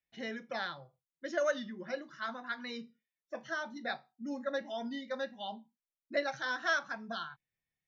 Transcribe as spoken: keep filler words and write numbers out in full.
เคหรือเปล่าไม่ใช่ว่าอยู่ๆให้ลูกค้ามาพักในสภาพที่แบบนู่นก็ไม่พร้อมนี่ก็ไม่พร้อมในราคา ห้าพัน บาท